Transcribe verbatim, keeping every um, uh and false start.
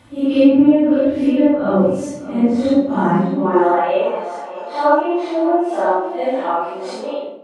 He gave me a good feed of oats and stood by while I ate, talking to himself and talking to me.